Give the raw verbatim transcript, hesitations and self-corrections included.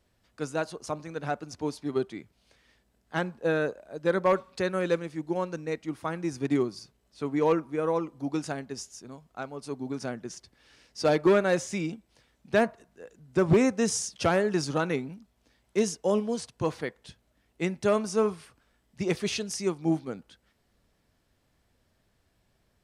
because that's something that happens post-puberty. And uh, there are about ten or eleven. If you go on the net, you'll find these videos. So we all we are all Google scientists. You know, I'm also a Google scientist. So I go and I see that the way this child is running is almost perfect in terms of the efficiency of movement.